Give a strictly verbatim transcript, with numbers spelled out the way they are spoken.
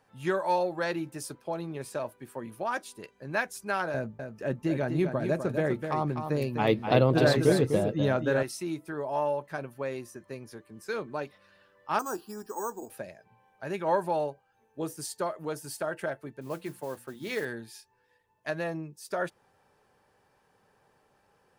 you're already disappointing yourself before you've watched it, and that's not a, a, a dig a on dig you, Brian. That's, that's a very, very common, common thing. I, I don't disagree with that. You know, that yeah. I see through all kind of ways that things are consumed. Like, I'm a huge Orville fan. I think Orville was the star was the Star Trek we've been looking for for years, and then Star